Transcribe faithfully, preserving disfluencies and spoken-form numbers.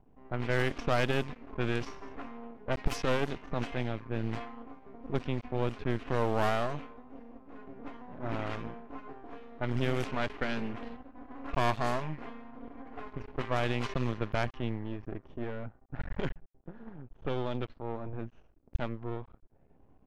I'm very excited for this episode. It's something I've been looking forward to for a while. Um, I'm here with my friend Pahang, who's providing some of the backing music here. So wonderful on his tambour.